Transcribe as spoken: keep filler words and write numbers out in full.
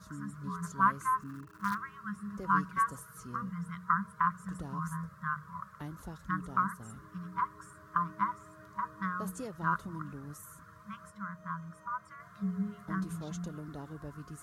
nichts leisten. Der Weg ist das Ziel. Du darfst einfach nur da sein. Lass die Erwartungen los und die Vorstellung darüber, wie diese